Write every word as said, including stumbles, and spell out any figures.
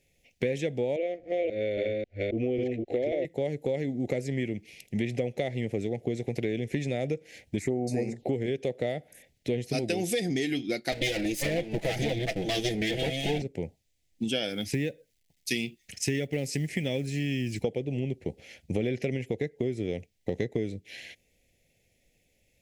Perde a bola, é, é, o Morongo corre, corre, corre, o Casimiro, em vez de dar um carrinho, fazer alguma coisa contra ele, não fez nada, deixou Sim. o Morongo correr, tocar, então a gente tomou Até gol. Um vermelho da cabeça ali, sabe? É, pô, carrinho ali, pô. Um vermelho, qualquer coisa, pô. Já era. Você ia, Sim. Você ia pra uma semifinal de, de Copa do Mundo, pô. Valia literalmente qualquer coisa, velho. Qualquer coisa.